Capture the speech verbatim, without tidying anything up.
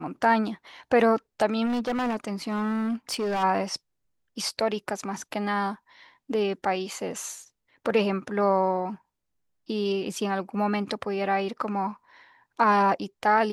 montaña, pero también me llama la atención ciudades históricas más que nada de países, por ejemplo, y si en algún momento pudiera ir como a Italia